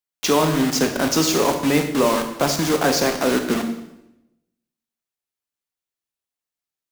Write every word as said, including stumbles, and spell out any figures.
John Vincent, ancestor of Mayflower, passenger Isaac Allerton.